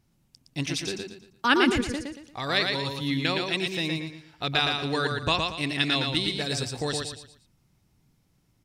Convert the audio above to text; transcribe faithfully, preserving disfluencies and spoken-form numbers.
Interested? I'm, I'm interested. interested. All right, well, if you know anything about the word buck in M L B, that is, of course,